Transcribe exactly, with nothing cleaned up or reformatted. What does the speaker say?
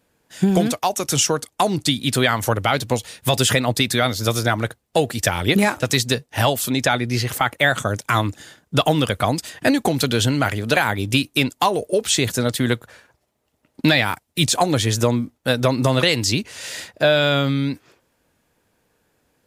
Hmm. Komt er altijd een soort anti-Italiaan voor de buitenpost. Wat dus geen anti-Italiaan is. Dat is namelijk ook Italië. Ja. Dat is de helft van Italië die zich vaak ergert aan de andere kant. En nu komt er dus een Mario Draghi. Die in alle opzichten natuurlijk nou ja, iets anders is dan, dan, dan Renzi. Um,